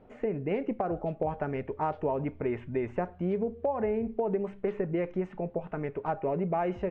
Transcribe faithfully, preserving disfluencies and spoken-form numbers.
Ascendente para o comportamento atual de preço desse ativo, porém podemos perceber aqui esse comportamento atual de baixa